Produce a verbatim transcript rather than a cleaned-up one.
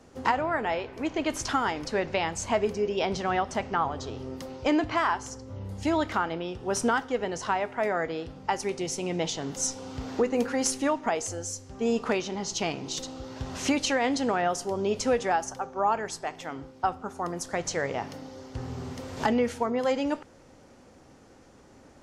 At Oronite, we think it's time to advance heavy-duty engine oil technology. In the past, fuel economy was not given as high a priority as reducing emissions. With increased fuel prices, the equation has changed. Future engine oils will need to address a broader spectrum of performance criteria. A new formulating approach